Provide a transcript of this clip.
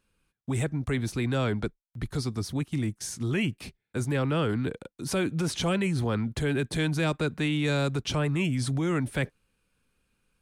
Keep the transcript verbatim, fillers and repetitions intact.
we hadn't previously known, but because of this WikiLeaks leak is now known. So this Chinese one, turn, it turns out that the uh, the Chinese were in fact